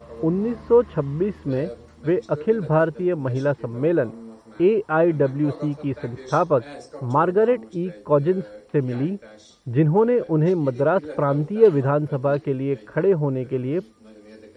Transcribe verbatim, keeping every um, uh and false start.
उन्नीस सौ छब्बीस में वे अखिल भारतीय महिला सम्मेलन ए आई डब्ल्यू सी की संस्थापक मार्गरेट ई कॉजिन्स से मिली, जिन्होंने उन्हें मद्रास प्रांतीय विधानसभा के लिए खड़े होने के लिए